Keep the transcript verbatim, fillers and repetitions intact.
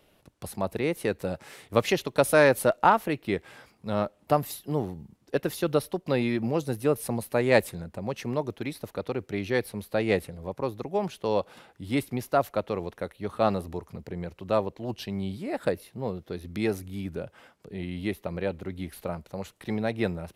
посмотреть это. Вообще, что касается Африки, там, ну, это все доступно и можно сделать самостоятельно. Там очень много туристов, которые приезжают самостоятельно. Вопрос в другом, что есть места, в которые, вот как Йоханнесбург, например, туда вот лучше не ехать, ну, то есть без гида. И есть там ряд других стран, потому что криминогенный